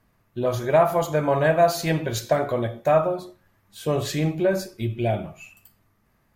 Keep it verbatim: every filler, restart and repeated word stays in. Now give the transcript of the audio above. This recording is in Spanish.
Los grafos de monedas siempre están conectados, son simples y planos.